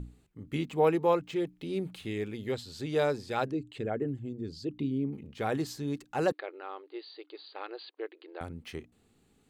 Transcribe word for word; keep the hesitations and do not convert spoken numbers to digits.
بیچ والی بال چھِ ٹیٖم کھیل یوٚس زٕ یا زیادٕ کھلاڑٮ۪ن ہٕنٛدۍ زٕ ٹیٖم جالہِ سۭتۍ الگ کرنہٕ آمتِس أکِس صحنَس پٮ۪ٹھ گِنٛدان چھِ۔